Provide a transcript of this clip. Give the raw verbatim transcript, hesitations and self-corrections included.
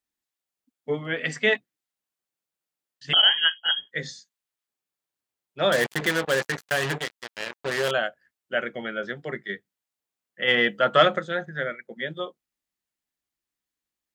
Pues, es que sí, es, no, es que me parece extraño que, que me hayas pedido la, la recomendación porque eh, a todas las personas que se las recomiendo,